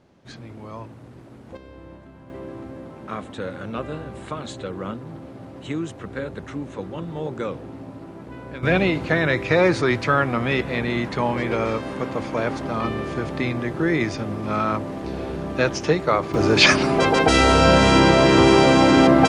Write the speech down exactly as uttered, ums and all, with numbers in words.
Functioning well. After another faster run, Hughes prepared the crew for one more go. And then he kind of casually turned to me and he told me to put the flaps down fifteen degrees, and uh, that's takeoff position.